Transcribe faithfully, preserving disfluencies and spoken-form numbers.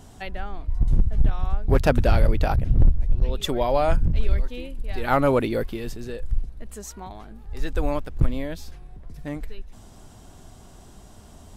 I don't. A dog. What type of dog are we talking? Like a little a Chihuahua? A Yorkie? Yeah. Dude, I don't know what a Yorkie is. Is it? It's a small one. Is it the one with the pointy ears, I think?